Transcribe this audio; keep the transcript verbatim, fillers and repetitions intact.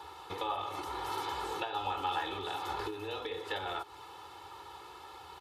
ก็ได้รางวัลมาหลายรุ่นแล้วคือเนื้อเบสจะ